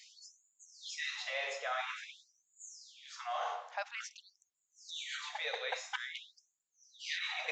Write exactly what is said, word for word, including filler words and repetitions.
See the chance going tonight? Hopefully it's... It should be at least three.